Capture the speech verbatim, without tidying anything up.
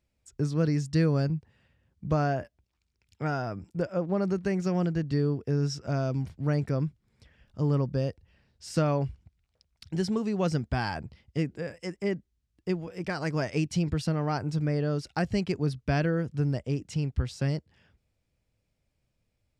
is what he's doing. But um, the, uh, one of the things I wanted to do is um, rank them a little bit. So this movie wasn't bad. It uh, it it it it got like what eighteen percent on Rotten Tomatoes. I think it was better than the eighteen percent.